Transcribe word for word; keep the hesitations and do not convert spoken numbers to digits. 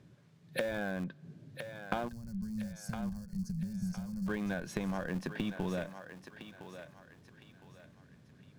And, and I want to bring that same heart into business. I want to bring that same heart into people that